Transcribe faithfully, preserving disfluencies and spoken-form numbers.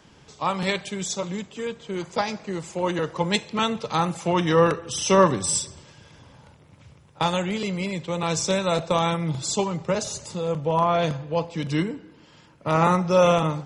I'm here to salute you, to thank you for your commitment and for your service. And I really mean it when I say that I'm so impressed uh, by what you do. And uh,